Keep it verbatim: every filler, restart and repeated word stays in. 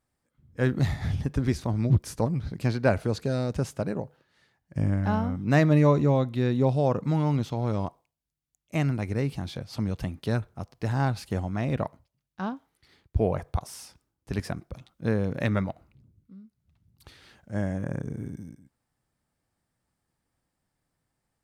Jag är lite viss form av motstånd. Kanske därför jag ska testa det då. Uh, ja. Nej, men jag, jag, jag har, många gånger så har jag en enda grej kanske som jag tänker att det här ska jag ha med idag. Ja. På ett pass, till exempel. Uh, M M A. Mm. Uh,